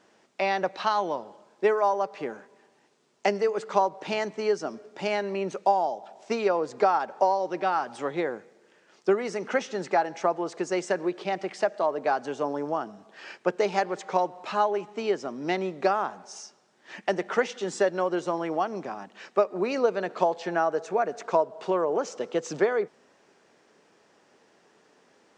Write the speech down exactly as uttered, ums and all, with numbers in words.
and Apollo. They were all up here. And it was called pantheism. Pan means all. Theo is God. All the gods were here. The reason Christians got in trouble is because they said we can't accept all the gods, there's only one. But they had what's called polytheism, many gods. And the Christians said, no, there's only one God. But we live in a culture now that's what? It's called pluralistic. It's very